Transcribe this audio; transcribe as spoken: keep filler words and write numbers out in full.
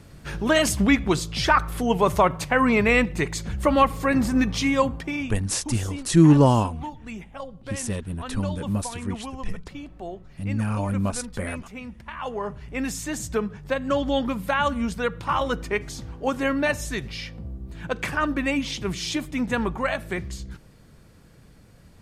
Last week was chock full of authoritarian antics from our friends in the G O P. Been still too long, he said in a tone that must have reached the pit. And now I must bear maintain power in a system that no longer values their politics or their message. A combination of shifting demographics,